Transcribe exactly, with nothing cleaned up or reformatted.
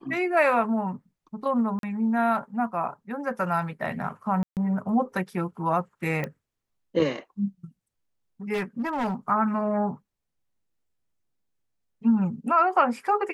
それ以外はもう、ほとんどみんな、なんか、読んじゃったな、みたいな感じに思った記憶はあって、ええ。で、でも、あの、うん、まあ、だから比較的